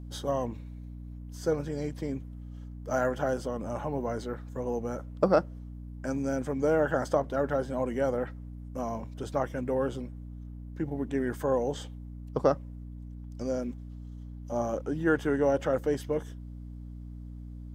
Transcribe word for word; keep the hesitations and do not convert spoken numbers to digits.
um, seventeen, eighteen, I advertised on uh, HomeAdvisor for a little bit. Okay. And then from there, I kind of stopped advertising altogether. Um, just knocking on doors, and people would give me referrals. Okay. And then uh, a year or two ago, I tried Facebook.